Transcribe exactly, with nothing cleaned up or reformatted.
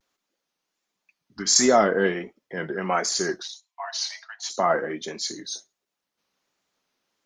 The C I A and M I six are secret spy agencies.